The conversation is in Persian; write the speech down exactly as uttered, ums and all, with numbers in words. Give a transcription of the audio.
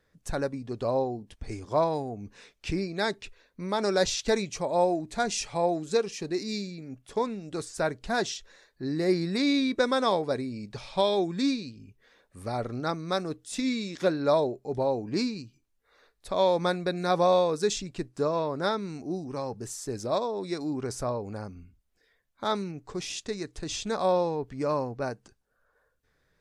طلبید و داد پیغام کینک من و لشکری چو آتش حاضر شده ایم تند و سرکش لیلی به من آورید حالی ورنه من و تیغ لاابالی تا من به نوازشی که دانم او را به سزای او رسانم هم کشته تشنه آب یابد